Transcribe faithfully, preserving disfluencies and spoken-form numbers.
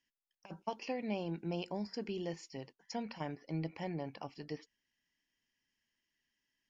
A bottler name may also be listed, sometimes independent of the distillery.